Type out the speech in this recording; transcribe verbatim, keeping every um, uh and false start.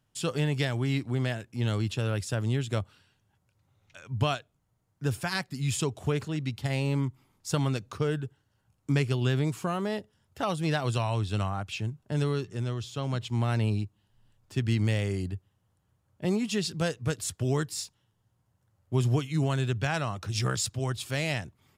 So, and again, we we met, you know, each other like seven years ago. But the fact that you so quickly became someone that could make a living from it tells me that was always an option. And there was and there was so much money to be made. And you just, but but sports was what you wanted to bet on because you're a sports fan.